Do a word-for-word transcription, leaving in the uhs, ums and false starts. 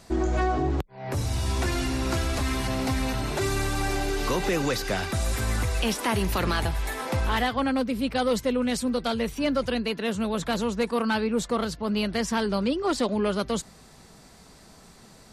COPE Huesca. Estar informado. Aragón ha notificado este lunes un total de ciento treinta y tres nuevos casos de coronavirus correspondientes al domingo, según los datos